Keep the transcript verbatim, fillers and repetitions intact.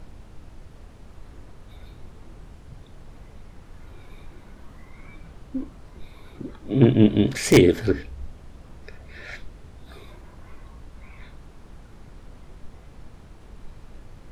Mm, mm, mm, sì, perché-